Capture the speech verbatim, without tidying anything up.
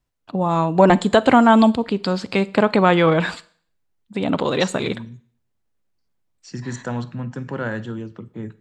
Wow. Bueno, aquí está tronando un poquito, así que creo que va a llover. Así ya no podría salir. Sí, sí, es que estamos como en temporada de lluvias porque